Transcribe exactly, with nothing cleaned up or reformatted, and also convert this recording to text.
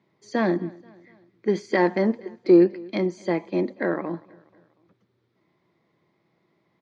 son, the seventh Duke and second Earl.